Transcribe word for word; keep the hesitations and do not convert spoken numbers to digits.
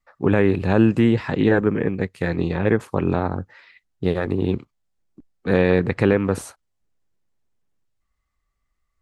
قليل. هل دي حقيقة بما إنك يعني عارف، ولا يعني آه، ده كلام بس؟